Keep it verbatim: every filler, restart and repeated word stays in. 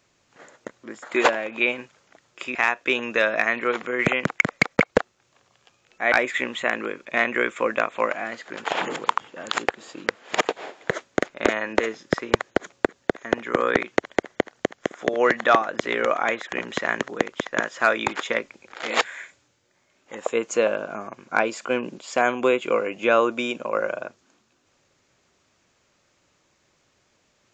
Let's do that again. Keep tapping the Android version. Ice cream sandwich. Android four point four ice cream sandwich, as you can see. And this, see, Android four point zero ice cream sandwich. That's how you check if if it's a um, ice cream sandwich or a jelly bean or a